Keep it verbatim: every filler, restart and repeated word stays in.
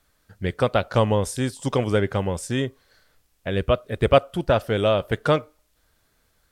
Mais quand tu as commencé, surtout quand vous avez commencé, elle est pas, elle était pas tout à fait là. Fait que quand